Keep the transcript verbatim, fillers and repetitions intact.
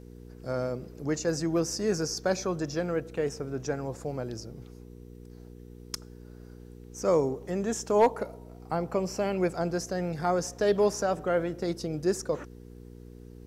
um, which, as you will see, is a special degenerate case of the general formalism. So, in this talk, I'm concerned with understanding how a stable self-gravitating disk